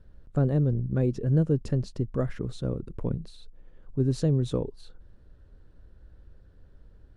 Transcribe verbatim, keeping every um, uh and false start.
Van Emmen made another tentative brush or so at the points, with the same results.